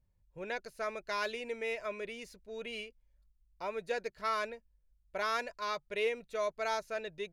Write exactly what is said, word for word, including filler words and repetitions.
हुनक समकालीनमे अमरीश पुरी, अमजद खान, प्राण आ प्रेम चोपड़ा सन दिग्गज छल।